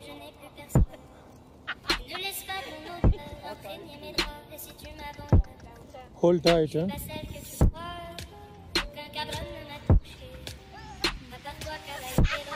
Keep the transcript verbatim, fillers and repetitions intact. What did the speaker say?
Je n'ai plus personne. Ne laisse pas ton odeur imprégner mes draps. Et si tu m'abandonnes, hold tight, hein? Pas celle que tu crois. Aucun cabron ne m'a touché. À part toi, cavalier.